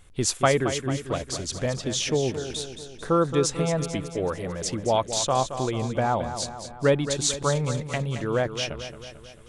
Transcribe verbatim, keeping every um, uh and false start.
His fighter's reflexes bent his shoulders, curved his hands before him as he walked softly in balance, ready to spring in any direction.